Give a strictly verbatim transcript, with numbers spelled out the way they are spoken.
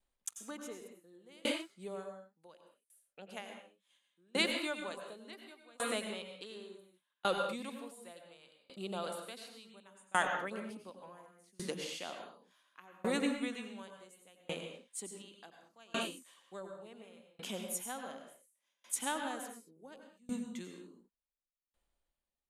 which is lift your voice, okay? Lift your voice. The Lift Your Voice segment is a beautiful segment, you know, especially when I start bringing people on to the show. I really, really want this segment to be a place where women can tell us, tell us what you do